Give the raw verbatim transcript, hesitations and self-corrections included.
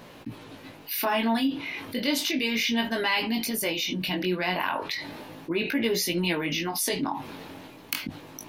Finally, the distribution of the magnetization can be read out, reproducing the original signal.